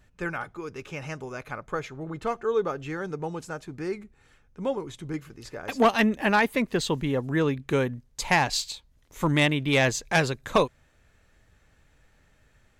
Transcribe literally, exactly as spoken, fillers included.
they're not good. They can't handle that kind of pressure. When we talked earlier about Jaren, the moment's not too big. The moment was too big for these guys. Well, and, and I think this will be a really good test for Manny Diaz as a coach.